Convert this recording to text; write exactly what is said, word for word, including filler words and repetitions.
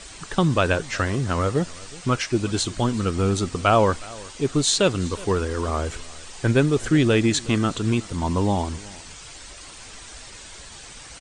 come by that train, however, much to the disappointment of those at the Bower. It was seven before they arrived, and then the three ladies came out to meet them on the lawn.